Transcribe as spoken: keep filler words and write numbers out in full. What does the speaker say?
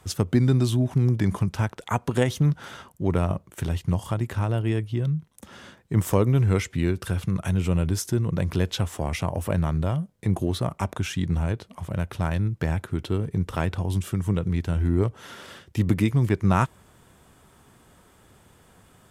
das Verbindende suchen, den Kontakt abbrechen oder vielleicht noch radikaler reagieren? Im folgenden Hörspiel treffen eine Journalistin und ein Gletscherforscher aufeinander in großer Abgeschiedenheit auf einer kleinen Berghütte in dreitausendfünfhundert Meter Höhe. Die Begegnung wird nach